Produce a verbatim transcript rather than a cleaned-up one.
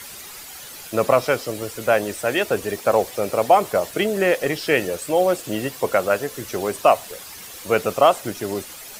На прошедшем заседании Совета директоров Центробанка приняли решение снова снизить показатель ключевой ставки. В этот раз ключевую